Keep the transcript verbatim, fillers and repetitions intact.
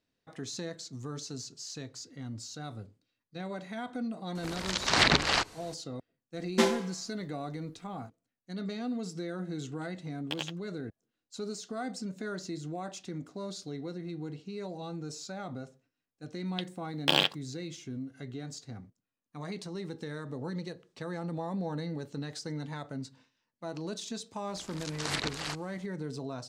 chapter six, verses six and seven. Now it happened on another Sabbath also that he entered the synagogue and taught, and a man was there whose right hand was withered. So the scribes and Pharisees watched him closely, whether he would heal on the Sabbath, that they might find an accusation against him. Now I hate to leave it there, but we're going to get carry on tomorrow morning with the next thing that happens. But let's just pause for a minute here, because right here there's a lesson.